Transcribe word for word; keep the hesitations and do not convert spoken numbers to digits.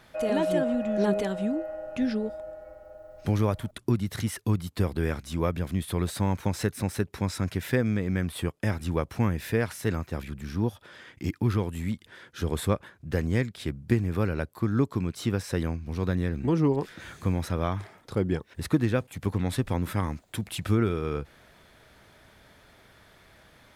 L'interview du, L'interview du jour. Bonjour à toutes auditrices, auditeurs de R D W A, bienvenue sur le cent un point sept, cent sept point cinq F M et même sur R D W A point F R, c'est l'interview du jour. Et aujourd'hui, je reçois Daniel qui est bénévole à la locomotive à Saillant. Bonjour Daniel. Bonjour. Comment ça va ? Très bien. Est-ce que déjà tu peux commencer par nous faire un tout petit peu le...